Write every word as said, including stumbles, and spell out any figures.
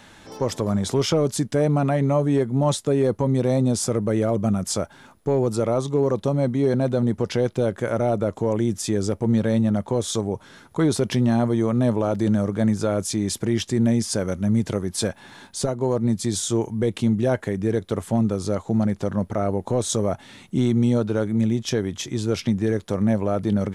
Poštovani slušaoci, tema najnovijeg mosta je pomirenje Srba i Albanaca. Povod za razgovor o tome bio je nedavni početak rada koalicije za pomirenje na Kosovu, koju sačinjavaju nevladine organizacije iz Prištine i Severne Mitrovice. Sagovornici su Bekim Bljaka, direktor Fonda za humanitarno pravo Kosova, i Miodrag Milićević, izvršni direktor nevladine organizacije